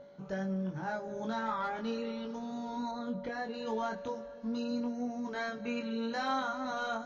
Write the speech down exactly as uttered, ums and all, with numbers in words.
تنهون عن المنكر وتؤمنون بالله